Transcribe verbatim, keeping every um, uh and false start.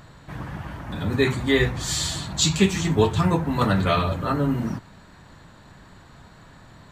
근데 그게 지켜주지 못한 것뿐만 아니라 나는